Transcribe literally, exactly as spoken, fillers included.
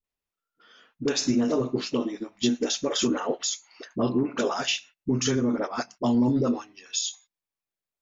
Destinat a la custòdia d'objectes personals, el grup Kalash conserva gravat el nom de monges.